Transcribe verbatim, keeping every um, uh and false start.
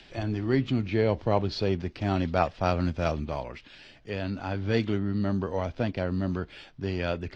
and the regional jail probably saved the county about five hundred thousand dollars. And I vaguely remember, or I think I remember, the uh, the